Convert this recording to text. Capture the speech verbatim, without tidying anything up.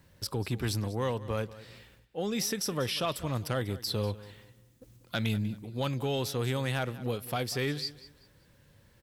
goalkeepers in the world, but only six of our shots went on target. So, I mean, one goal, so he only had, what, five saves?